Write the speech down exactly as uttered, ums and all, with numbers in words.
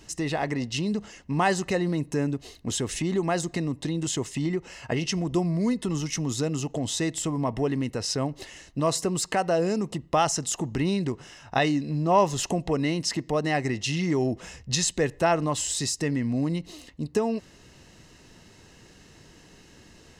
esteja agredindo mais do que alimentando o seu filho, mais do que nutrindo o seu filho. A gente mudou muito nos últimos anos o conceito sobre uma boa alimentação. Nós estamos, cada ano que passa, descobrindo aí novos componentes que podem agredir ou despertar o nosso sistema imune. Então,